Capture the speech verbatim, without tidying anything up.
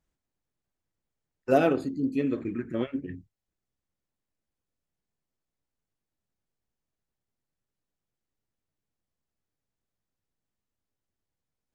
Claro, sí te entiendo completamente.